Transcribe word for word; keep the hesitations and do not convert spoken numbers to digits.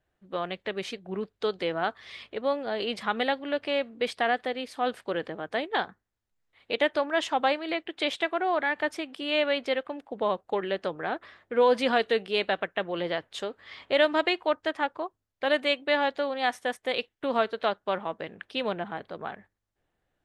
অনেকটা বেশি গুরুত্ব দেওয়া এবং এই ঝামেলাগুলোকে বেশ তাড়াতাড়ি সলভ করে দেওয়া, তাই না? এটা তোমরা সবাই মিলে একটু চেষ্টা করো ওনার কাছে গিয়ে, ওই যেরকম কুব- করলে তোমরা রোজই হয়তো গিয়ে ব্যাপারটা বলে যাচ্ছ, এরম ভাবেই করতে থাকো। তাহলে দেখবে হয়তো উনি আস্তে আস্তে একটু হয়তো তৎপর হবেন। কি মনে হয় তোমার?